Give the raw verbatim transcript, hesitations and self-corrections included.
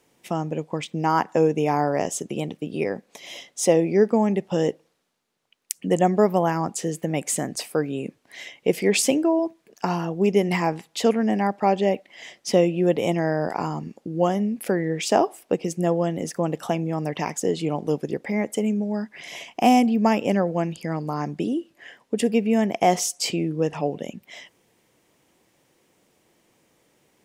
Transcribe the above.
fund, but of course not owe the I R S at the end of the year. So you're going to put the number of allowances that make sense for you. If you're single, uh, we didn't have children in our project, so you would enter um, one for yourself because no one is going to claim you on their taxes. You don't live with your parents anymore. And you might enter one here on line B, which will give you an S two withholding.